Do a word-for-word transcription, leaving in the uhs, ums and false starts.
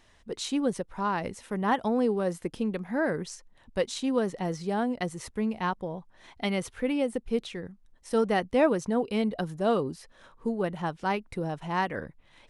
But she was surprised, for not only was the kingdom hers, but she was as young as a spring apple and as pretty as a picture, so that there was no end of those who would have liked to have had her.